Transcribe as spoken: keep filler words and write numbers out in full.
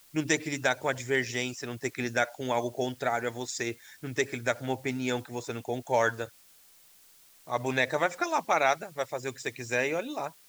não ter que lidar com a divergência, não ter que lidar com algo contrário a você, não ter que lidar com uma opinião que você não concorda. A boneca vai ficar lá parada, vai fazer o que você quiser e olhe lá.